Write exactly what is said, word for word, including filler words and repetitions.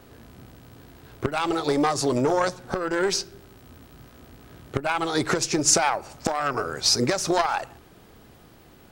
Predominantly Muslim north, herders. Predominantly Christian south, farmers. And guess what?